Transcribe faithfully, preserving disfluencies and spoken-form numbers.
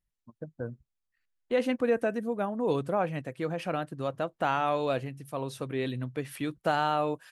Com certeza. E a gente podia até divulgar um no outro. Ó, gente, aqui é o restaurante do hotel tal, a gente falou sobre ele no perfil tal.